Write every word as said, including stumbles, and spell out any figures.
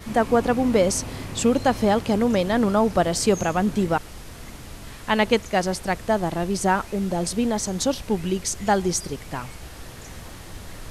de quatre bombers surt a fer el que anomenen una operació preventiva. En aquest cas es tracta de revisar un dels vint ascensors públics del districte.